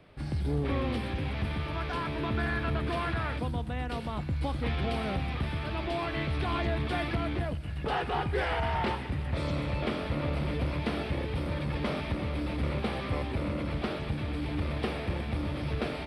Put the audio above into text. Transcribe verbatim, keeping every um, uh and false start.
From a man on the corner. From a man on my fucking corner. And the morning sky is made of you. Pay-per-view!